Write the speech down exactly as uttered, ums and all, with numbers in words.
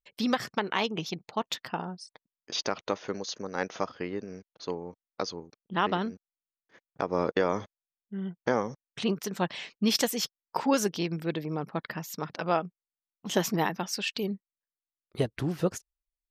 Wie macht man eigentlich 'n Podcast? Ich dachte, dafür muss man einfach reden, so also Labern? reden. Aber ja, Hm. ja. Klingt sinnvoll. Nicht, dass ich Kurse geben würde, wie man Podcasts macht, aber das lassen wir einfach so stehen. Ja, du wirkst